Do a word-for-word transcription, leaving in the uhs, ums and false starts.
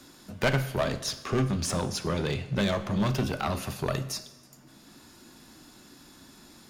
Beta flights prove themselves worthy. They are promoted to alpha flight.